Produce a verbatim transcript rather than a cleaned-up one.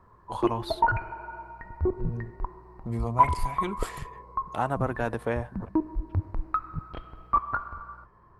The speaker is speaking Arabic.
وخلاص. مم. بيبقى معاك دفاع حلو. انا برجع دفاع.